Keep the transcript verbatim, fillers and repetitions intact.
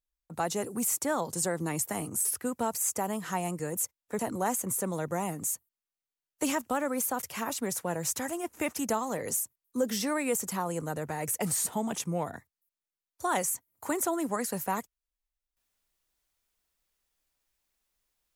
budget, we still deserve nice things. Scoop up stunning high-end goods for ten less than similar brands. They have buttery soft cashmere sweaters starting at fifty dollars, luxurious Italian leather bags, and so much more. Plus, Quince only works with factories.